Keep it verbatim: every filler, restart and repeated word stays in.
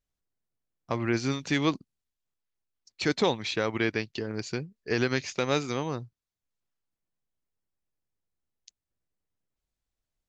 Abi Resident Evil kötü olmuş ya buraya denk gelmesi. Elemek istemezdim ama.